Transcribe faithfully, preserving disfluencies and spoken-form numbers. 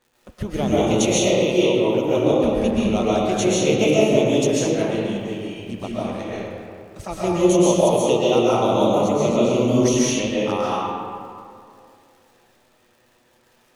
più grande che ci sia dietro, la ruota più piccola che ci sia dietro, invece cercare di battere. Fate uno sforzo dell'alma, quasi quasi non riuscite a